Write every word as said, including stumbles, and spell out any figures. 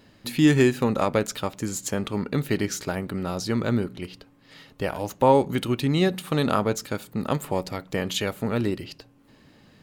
Mit viel Hilfe und Arbeitskraft dieses Zentrum im Felix-Klein-Gymnasium ermöglicht. Der Aufbau wird routiniert von den Arbeitskräften am Vortag der Entschärfung erledigt.